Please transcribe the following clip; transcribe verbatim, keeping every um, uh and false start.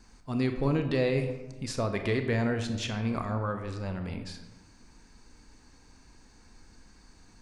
On the appointed day, he saw the gay banners and shining armor of his enemies.